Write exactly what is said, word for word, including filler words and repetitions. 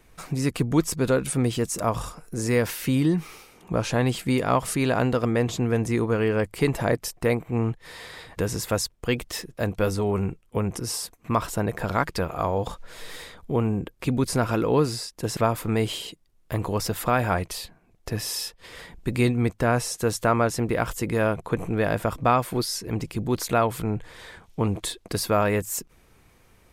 Diese Kibbutz bedeutet für mich jetzt auch sehr viel. Wahrscheinlich wie auch viele andere Menschen, wenn sie über ihre Kindheit denken, dass es was bringt, eine Person, und es macht seinen Charakter auch. Und Kibbutz Nachal Oz, das war für mich eine große Freiheit. Das beginnt mit das, dass damals in die achtziger konnten wir einfach barfuß in die Kibbutz laufen, und das war jetzt